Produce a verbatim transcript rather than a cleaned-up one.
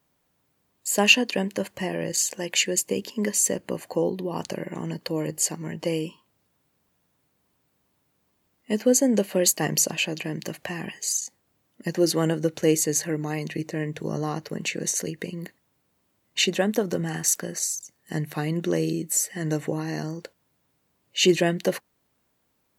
Sasha dreamt of Paris like she was taking a sip of cold water on a torrid summer day. It wasn't the first time Sasha dreamt of Paris. It was one of the places her mind returned to a lot when she was sleeping. She dreamt of Damascus, and fine blades, and of wild. She dreamt of